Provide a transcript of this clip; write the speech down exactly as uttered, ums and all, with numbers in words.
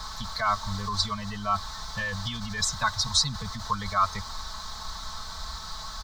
chicca, con l'erosione della eh, biodiversità, che sono sempre più collegate.